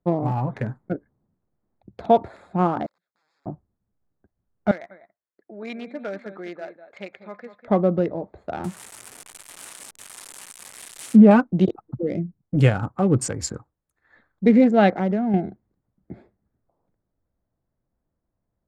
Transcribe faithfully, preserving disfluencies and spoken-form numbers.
Oh, oh okay. Top five. Okay. We need to both agree that TikTok is probably up there. Yeah. Do you agree? Yeah, I would say so. Because, like, I don't...